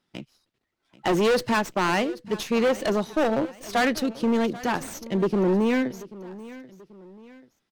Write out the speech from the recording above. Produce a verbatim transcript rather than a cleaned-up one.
As years passed by, the treatise as a whole started to accumulate dust and become a mere